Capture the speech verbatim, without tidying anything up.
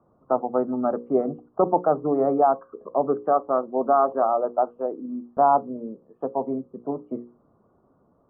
podstawowej numer pięć. To pokazuje, jak w owych czasach włodarze, ale także i radni, szefowie instytucji